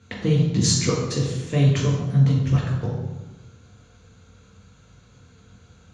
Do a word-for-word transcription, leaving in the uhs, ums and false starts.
destructive, fatal, and implacable.